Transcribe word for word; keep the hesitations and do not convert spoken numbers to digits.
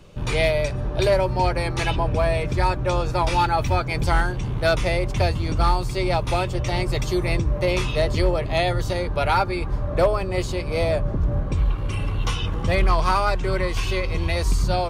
Yeah, a little more than minimum wage. Y'all dudes don't wanna fucking turn the page, cause you gon' see a bunch of things that you didn't think that you would ever say. But I be doing this shit, yeah. They know how I do this shit, and it's so